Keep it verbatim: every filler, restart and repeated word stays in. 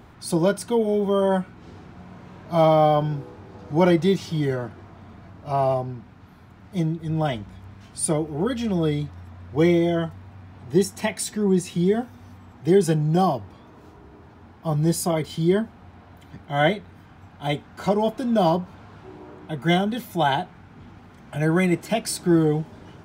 So let's go over um, what I did here um, in, in length. So originally, where this tech screw is here, there's a nub on this side here. All right, I cut off the nub, I ground it flat, and I ran a tech screw